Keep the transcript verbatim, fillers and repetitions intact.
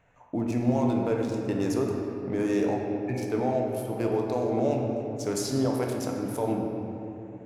Ou du moins de ne pas critiquer les autres, mais en fait, justement, s'ouvrir autant au monde, c'est aussi en fait une certaine forme